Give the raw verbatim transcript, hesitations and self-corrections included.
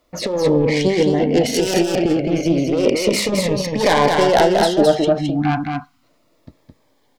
Sui film e serie televisive si sono ispirate alla sua figura.